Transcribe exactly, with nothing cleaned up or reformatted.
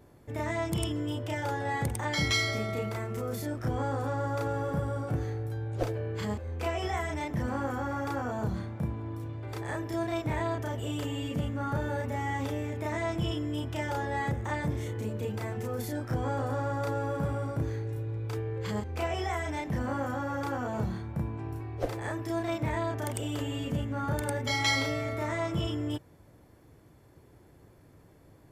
Tanging ikaw lang ang titig ng puso ko. Ha, kailangan ko ang tunay na pag-ibig mo, dahil tanging ikaw lang ang titig ng puso ko. Ha, kailangan ko ang tunay na pag-ibig mo, dahil tanging